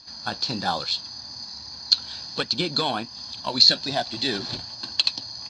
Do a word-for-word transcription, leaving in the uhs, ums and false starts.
uh, ten dollars. But to get going, all we simply have to do